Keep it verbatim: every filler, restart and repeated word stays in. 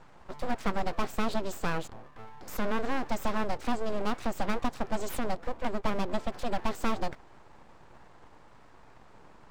Tour de travaux de perçage et vissage. Ce membrane autoserrant de treize millimètres et ses vingt-quatre positions de couple vous permettent d'effectuer le perçage de